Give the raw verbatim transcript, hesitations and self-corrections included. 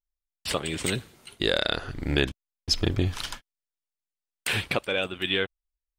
something, isn't it? Yeah, mid maybe. Cut that out of the video.